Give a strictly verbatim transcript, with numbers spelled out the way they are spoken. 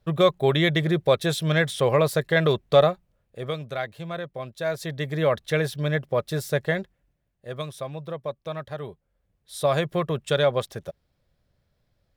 ଦୁର୍ଗ କୋଡ଼ିଏ ଡିଗ୍ରୀ ପଚିଶ ମିନିଟ୍ ଷୋହଳ ସେକେଣ୍ଡ ଉତ୍ତର ଏବଂ ଦ୍ରାଘିମାରେ ପଞ୍ଚାଶି ଡିଗ୍ରୀ ଅଠଚାଳିଶ ମିନିଟ୍ ପଚିଶ ସେକେଣ୍ଡ ଏବଂ ସମୁଦ୍ର ପତ୍ତନ ଠାରୁ ଶହେ ଫୁଟ ଉଚ୍ଚରେ ଅବସ୍ଥିତ ।